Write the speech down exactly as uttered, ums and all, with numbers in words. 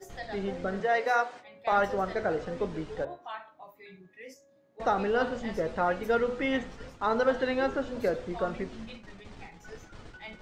फिर बन जाएगा पार्ट वन का कलेक्शन को बीट कर। तमिलनाडु सेशन क्या है थर्टी का रुपीज़, आंध्र प्रदेश तेलंगाना सेशन क्या है थ्री वन फिफ्टी